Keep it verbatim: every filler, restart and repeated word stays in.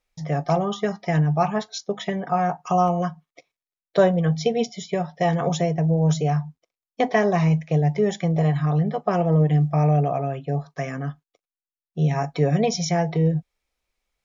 ja talousjohtajana varhaiskasvatuksen alalla, toiminut sivistysjohtajana useita vuosia ja tällä hetkellä työskentelen hallintopalveluiden palvelualueen johtajana. Ja työhöni sisältyy